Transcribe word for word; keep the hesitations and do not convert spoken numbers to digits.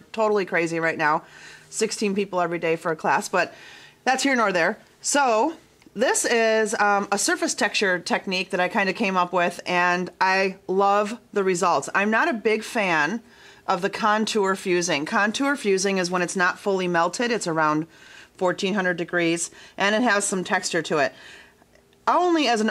totally crazy right now. sixteen people every day for a class, but that's here nor there. So this is um, a surface texture technique that I kind of came up with, and I love the results. I'm not a big fan of the contour fusing. Contour fusing is when it's not fully melted. It's around fourteen hundred degrees, and it has some texture to it. Only as an